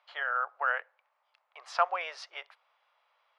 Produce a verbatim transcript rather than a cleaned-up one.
here where in some ways it